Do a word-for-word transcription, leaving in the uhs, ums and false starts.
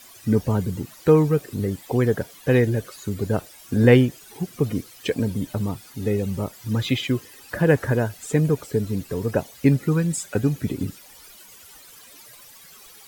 ꯅꯨꯄꯥꯗꯨꯕꯨ ꯇꯔꯨꯛꯔꯛ ꯂꯩ ꯀꯣꯏꯔꯒ ꯇꯔꯦꯠꯂꯛ ꯁꯨꯕꯗ ꯂꯩ ꯍꯨꯛꯄꯒꯤ ꯆꯠꯅꯕꯤ ꯑꯃ ꯂꯩꯔꯝꯕ ꯃꯁꯤꯁꯨ ꯈꯔ ꯈꯔ ꯁꯦꯝꯗꯣꯛ ꯁꯦꯝꯖꯤꯟ ꯇꯧꯔꯒ ꯏꯟꯐ꯭ꯂꯨꯋꯦꯟꯁ ꯑꯗꯨꯝ ꯄꯤꯔꯛꯏ꯫